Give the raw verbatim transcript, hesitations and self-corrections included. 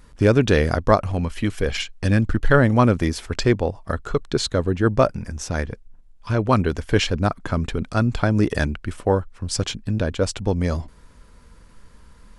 The other day I brought home a few fish, and in preparing one of these for table, our cook discovered your button inside it. I wonder the fish had not come to an untimely end before from such an indigestible meal.